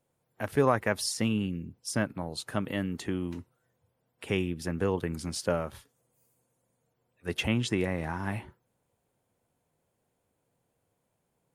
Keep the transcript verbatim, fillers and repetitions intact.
I feel like I've seen sentinels come into caves and buildings and stuff. Have they changed the A I?